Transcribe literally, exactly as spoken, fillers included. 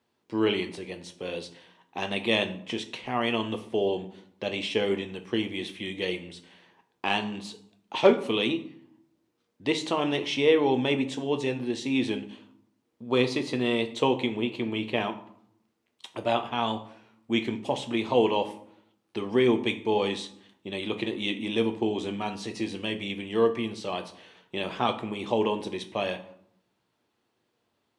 brilliant against Spurs. And again, just carrying on the form that he showed in the previous few games. And hopefully, this time next year, or maybe towards the end of the season, we're sitting here talking week in, week out about how we can possibly hold off the real big boys. You know, you're looking at your, your Liverpools and Man Cities and maybe even European sides. You know, how can we hold on to this player?